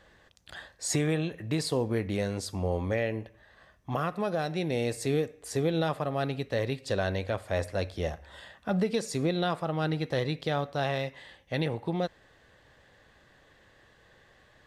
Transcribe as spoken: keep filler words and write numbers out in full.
Civil disobedience movement. Mahatma Gandhi ने civil civil नाफरमानी की तहरीक चलाने का फ़ैसला किया। अब देखिए सिविल नाफरमानी की तहरीक क्या होता है, यानी हुकूमत